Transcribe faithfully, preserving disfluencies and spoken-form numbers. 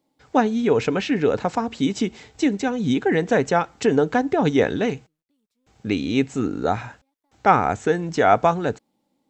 万一有什么事惹他发脾气，竟将一个人在家只能干掉眼泪。李子啊，大森家帮了